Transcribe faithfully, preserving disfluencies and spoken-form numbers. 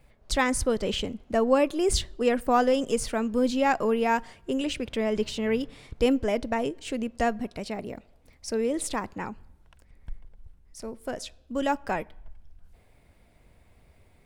Transportation. The word list we are following is from Bhujia Oriya English Pictorial Dictionary template by Sudipta Bhattacharya. So we will start now. So first, bullock cart.